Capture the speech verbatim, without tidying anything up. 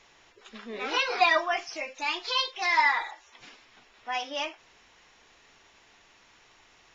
Mm-hmm. And there were certain cakes. Right here.